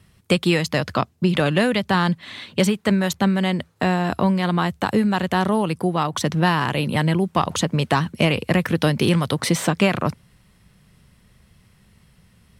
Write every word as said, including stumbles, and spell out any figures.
tekijöistä, jotka vihdoin löydetään. Ja sitten myös tämmöinen ö, ongelma, että ymmärretään roolikuvaukset väärin ja ne lupaukset, mitä eri rekrytointi-ilmoituksissa kerrot.